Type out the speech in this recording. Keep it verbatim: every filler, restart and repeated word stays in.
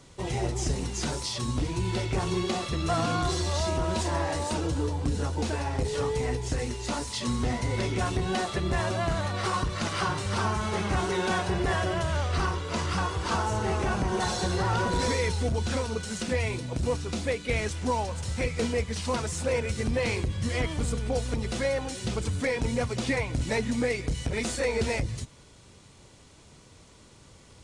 Can't say touching me, they got me laughing now. She on the tag, so good with double bags. Y'all can't say touching me, they got me laughing at her. Ha ha ha ha, they got me laughing at her. Ha ha ha ha, they got me laughing at her. Prepared for what come with this game. A bunch of fake ass bras, hating niggas trying to slander your name. You ask for support from your family, but your family never came. Now you made it, and they saying that